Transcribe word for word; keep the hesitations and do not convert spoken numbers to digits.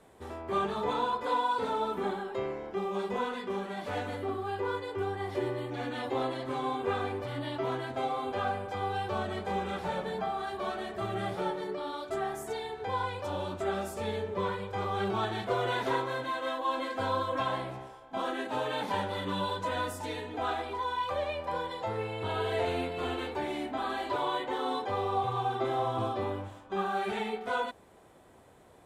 Gonna walk all over. Oh, I wanna go to heaven. Oh, I wanna go to heaven. And I wanna go right. And I wanna go right. Oh, I wanna go to heaven. Oh, I wanna go to heaven. All dressed in white. All dressed in white. Oh, I wanna go to heaven. And I wanna go right. Wanna go to heaven. All dressed in white. I ain't gonna grieve. I ain't gonna grieve my Lord no more. No, I ain't gonna.